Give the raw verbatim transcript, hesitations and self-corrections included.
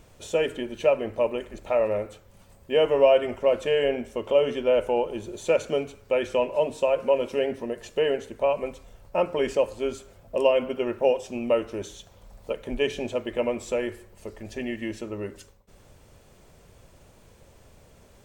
The safety of the travelling public is paramount. The overriding criterion for closure, therefore, is assessment based on on-site monitoring from experienced department and police officers aligned with the reports from motorists that conditions have become unsafe for continued use of the route.